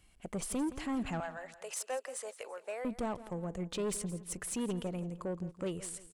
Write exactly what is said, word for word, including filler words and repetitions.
At the same time, however, they spoke as if it were very doubtful whether Jason would succeed in getting the golden fleece.